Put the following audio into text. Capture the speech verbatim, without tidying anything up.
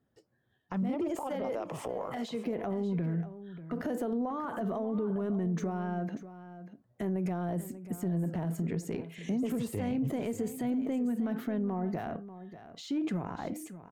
I've Maybe never thought about that before. As you get older, because a lot of older women drive, and the guys sit in the passenger seat. It's the same thing. It's the same thing with my friend Margot. She drives,